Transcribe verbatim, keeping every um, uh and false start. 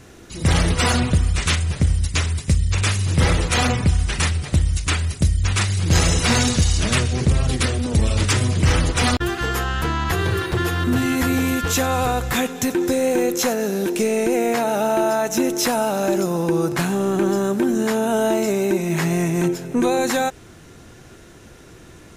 मेरी चौखट पे चल के आज चारों धाम आए हैं बजा